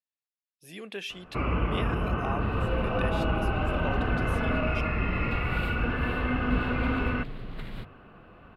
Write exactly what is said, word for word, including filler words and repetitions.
Sie unterschied mehrere Arten von Gedächtnis und von Authentisierung.